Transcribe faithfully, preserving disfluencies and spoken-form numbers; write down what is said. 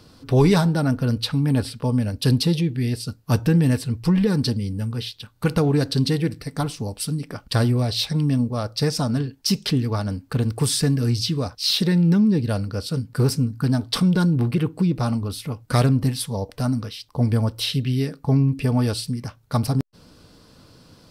보유한다는 그런 측면에서 보면 전체주의에 비해서 어떤 면에서는 불리한 점이 있는 것이죠. 그렇다고 우리가 전체주의를 택할 수 없으니까 자유와 생명과 재산을 지키려고 하는 그런 굳센 의지와 실행 능력이라는 것은 그것은 그냥 첨단 무기를 구입하는 것으로 가름될 수가 없다는 것이 공병호 티비의 공병호였습니다. 감사합니다.